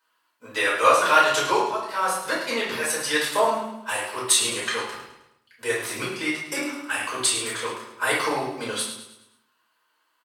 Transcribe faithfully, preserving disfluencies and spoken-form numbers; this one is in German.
Der Börsenradio To Go Podcast wird Ihnen präsentiert vom Heiko Theme Club. Werden Sie Mitglied im Heiko Theme Club. Heiko-